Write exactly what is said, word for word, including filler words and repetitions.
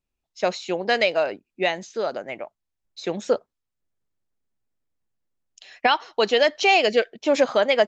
小熊的那个原色的那种熊色。然后我觉得这个就就是和那个